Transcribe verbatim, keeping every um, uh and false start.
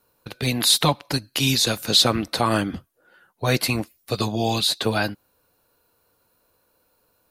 had been stopped at Giza for some time, waiting for the wars to end.